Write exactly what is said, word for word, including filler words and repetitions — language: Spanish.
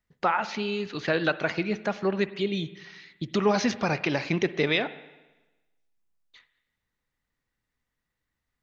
pases, o sea, la tragedia está a flor de piel y, y tú lo haces para que la gente te vea.